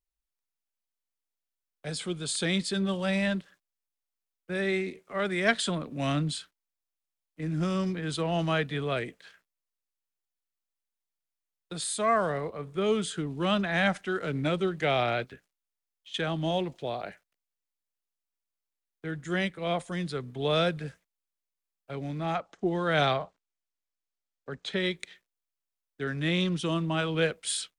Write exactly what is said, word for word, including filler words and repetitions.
As for the saints in the land, they are the excellent ones, in whom is all my delight. The sorrow of those who run after another god shall multiply. Their drink offerings of blood I will not pour out, or take their names on my lips.